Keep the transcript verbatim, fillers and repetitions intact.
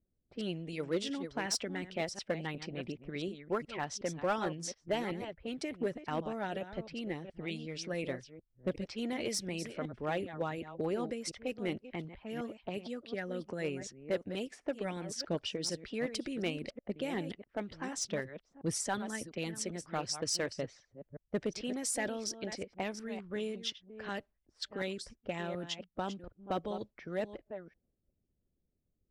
The original plaster maquettes from nineteen eighty-three were cast in bronze, then painted with Alborada patina three years later. The patina is made from bright white oil-based pigment and pale egg yolk yellow glaze that makes the bronze sculptures appear to be made, again, from plaster, with sunlight dancing across the surface. The patina settles into every ridge, cut, scrape, gouge, bump, bubble, drip,